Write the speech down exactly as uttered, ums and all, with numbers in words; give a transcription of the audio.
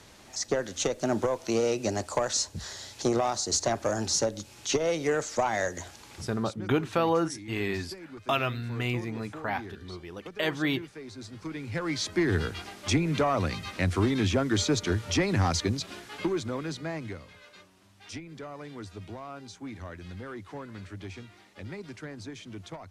Scared the chicken and broke the egg, and of course he lost his temper and said, "Jay, you're fired." Cinema. Goodfellas is an amazingly crafted movie. Like every faces, including Harry Spear, Jean Darling, and Farina's younger sister, Jane Hoskins, who is known as Mango. Jean Darling was the blonde sweetheart in the Mary Cornman tradition and made the transition to talk